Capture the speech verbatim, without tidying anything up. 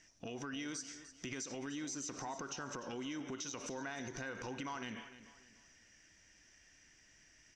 Overuse, because overuse is the proper term for O U, which is a format in competitive Pokemon, and